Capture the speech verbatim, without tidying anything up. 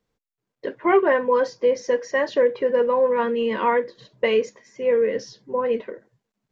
The program was the successor to the long-running art-based series "Monitor".